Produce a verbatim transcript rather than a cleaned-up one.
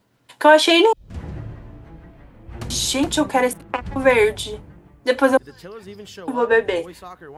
Que eu achei ele... Gente, eu quero esse verde. Depois eu vou beber.